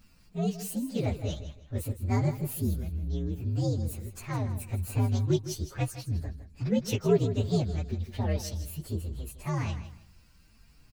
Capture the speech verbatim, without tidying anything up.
The most singular thing was that none of the seamen knew the names of the towns concerning which he questioned them, and which, according to him, had been flourishing cities in his time.